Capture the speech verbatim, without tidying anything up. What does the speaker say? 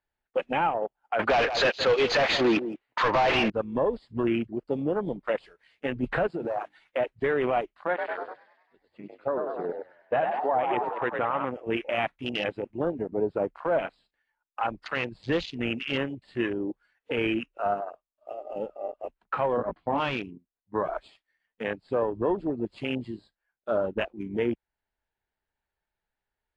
But now I've got it set so it's actually providing the most bleed with the minimum pressure. And because of that, at very light pressure, change colors here, that's why it's predominantly acting as a blender. But as I press, I'm transitioning into a, uh, a, a, a color applying brush. And so those were the changes uh, that we made.